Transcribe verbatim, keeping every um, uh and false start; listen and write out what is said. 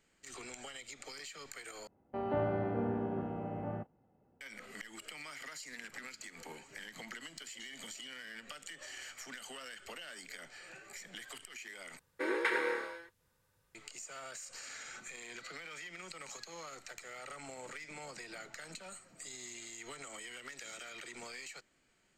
Con un buen equipo de ellos, pero... Me gustó más Racing en el primer tiempo. En el complemento, si bien consiguieron el empate, fue una jugada esporádica. Les costó llegar. Quizás eh, los primeros diez minutos nos costó hasta que agarramos ritmo de la cancha y bueno, y obviamente agarrar el ritmo de ellos.